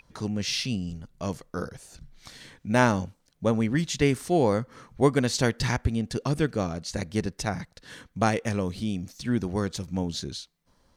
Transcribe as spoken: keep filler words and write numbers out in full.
machine of Earth. Now, when we reach day four, we're going to start tapping into other gods that get attacked by Elohim through the words of Moses.